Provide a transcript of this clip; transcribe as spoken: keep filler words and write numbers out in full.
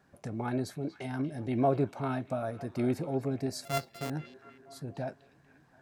the minus one m and be multiplied by the derivative over this factor. So that